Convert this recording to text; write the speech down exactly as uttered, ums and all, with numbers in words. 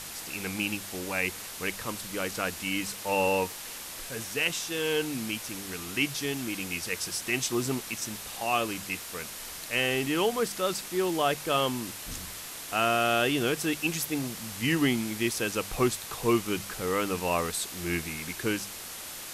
in a meaningful way when it comes to these ideas of possession, meeting religion, meeting these existentialism. It's entirely different. And it almost does feel like, um, uh, you know, it's an interesting viewing this as a post-COVID coronavirus movie, because